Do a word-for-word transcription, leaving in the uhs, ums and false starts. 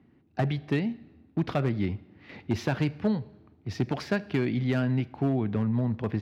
habiter ou travailler. Et ça répond, et c'est pour ça qu'il y a un écho dans le monde professionnel.